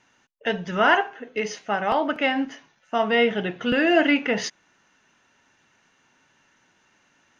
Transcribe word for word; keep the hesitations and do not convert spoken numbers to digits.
It doarp is foaral bekend fanwege de kleurrike